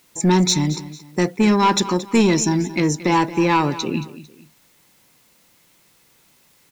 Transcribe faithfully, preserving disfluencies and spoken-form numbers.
mentioned that theological theism is bad theology.